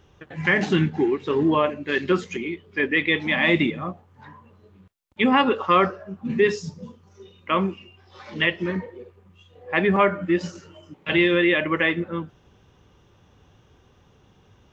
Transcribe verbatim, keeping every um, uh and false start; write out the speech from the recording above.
friends in courts or who are in the industry, they, they gave me an idea. You have heard this term netman? Have you heard this very very advertisement?